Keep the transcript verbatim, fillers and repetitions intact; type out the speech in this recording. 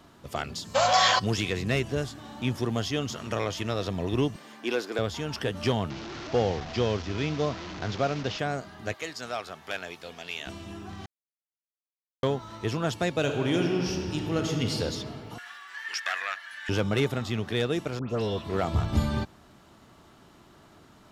de fans. Músiques inèdites, informacions relacionades amb el grup i les gravacions que John, Paul, George i Ringo ens varen deixar d'aquells Nadals en plena Beatlemania. És un espai per a curiosos i col·leccionistes. Us parla Josep Maria Francino, creador i presentador del programa.